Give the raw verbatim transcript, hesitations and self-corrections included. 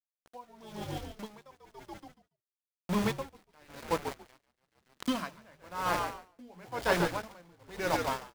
มึงไม่ต้องมึงไม่ต้องมึงหาที่ไหนก็ได้กูไม่เข้าใจมึงว่าทำไมมึงไม่เดินออกมา